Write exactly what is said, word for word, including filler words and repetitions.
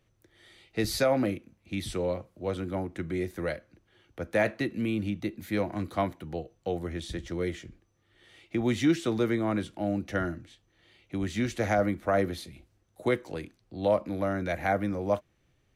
His cellmate, he saw, wasn't going to be a threat, but that didn't mean he didn't feel uncomfortable over his situation. He was used to living on his own terms. He was used to having privacy. Quickly, Lawton learned that having the luck